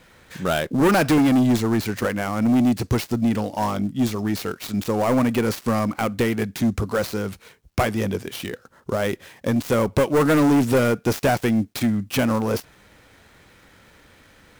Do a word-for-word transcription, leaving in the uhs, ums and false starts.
Right. We're not doing any user research right now, and we need to push the needle on user research. And so I want to get us from outdated to progressive by the end of this year, right? And so, but we're going to leave the, the staffing to generalists.